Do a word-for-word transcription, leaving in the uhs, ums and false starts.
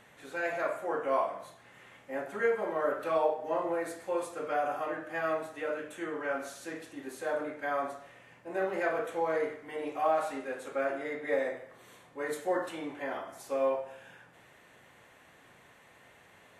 because I have four dogs. And three of them are adult. One weighs close to about one hundred pounds, the other two around sixty to seventy pounds. And then we have a toy mini Aussie that's about yay big, weighs fourteen pounds. So